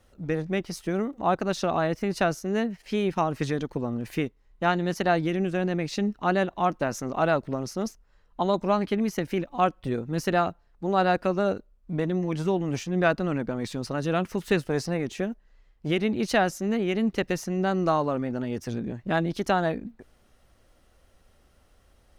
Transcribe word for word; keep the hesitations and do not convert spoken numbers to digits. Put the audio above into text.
belirtmek istiyorum. Arkadaşlar ayetin içerisinde fi harfi cerri kullanılıyor. Fi. Yani mesela yerin üzerine demek için alel art dersiniz. Alel kullanırsınız. Ama Kur'an-ı Kerim ise fil art diyor. Mesela bununla alakalı benim mucize olduğunu düşündüğüm bir ayetten örnek vermek istiyorum sana. Celal Fussilet suresine geçiyor. Yerin içerisinde yerin tepesinden dağlar meydana getirdi diyor. Yani iki tane